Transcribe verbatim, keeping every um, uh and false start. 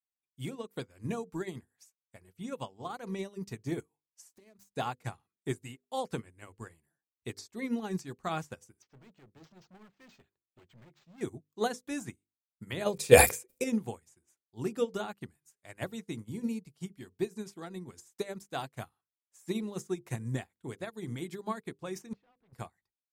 You look for the no-brainers, and if you have a lot of mailing to do, Stamps dot com is the ultimate no-brainer. It streamlines your processes to make your business more efficient, which makes you less busy. Mail checks, invoices, legal documents, and everything you need to keep your business running with Stamps dot com. Seamlessly connect with every major marketplace and shopping cart.